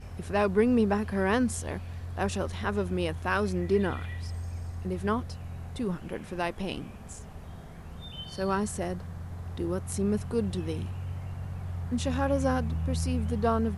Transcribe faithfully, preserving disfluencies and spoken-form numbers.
If thou bring me back her answer, thou shalt have of me a thousand dinars, and if not, two hundred for thy pains. So I said, Do what seemeth good to thee. And Shahrazad perceived the dawn of